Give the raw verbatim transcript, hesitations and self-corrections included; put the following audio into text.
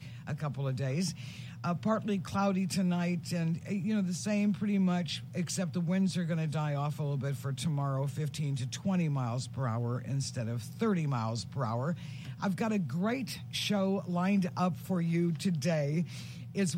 a couple of days. Uh, partly cloudy tonight, and, you know, the same pretty much, except the winds are going to die off a little bit for tomorrow, fifteen to twenty miles per hour instead of thirty miles per hour. I've got a great show lined up for you today. It's